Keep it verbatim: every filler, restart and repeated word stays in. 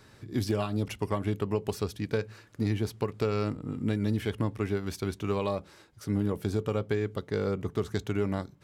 i vzdělání a předpokládám, že to bylo poselství té knihy, že sport není všechno, protože vy jste vystudovala, jak jsem měl, fyzioterapii, pak doktorské studium na